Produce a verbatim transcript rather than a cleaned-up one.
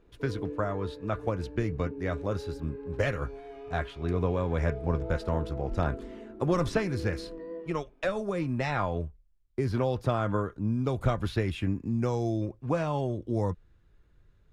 physical prowess, not quite as big, but the athleticism better, actually, although Elway had one of the best arms of all time. And what I'm saying is this, you know, Elway now is an all-timer, no conversation, no well or